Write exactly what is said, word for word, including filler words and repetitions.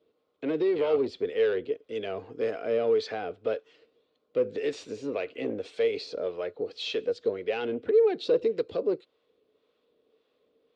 And they've yeah. always been arrogant, you know. They I always have, but but it's this is like in the face of like what shit that's going down, and pretty much I think the public